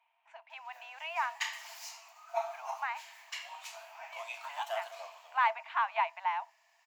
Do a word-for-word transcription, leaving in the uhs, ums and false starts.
สื่อพิมพ์วันนี้หรือยังรู้ไหมกลายเป็นข่าวใหญ่ไปแล้ว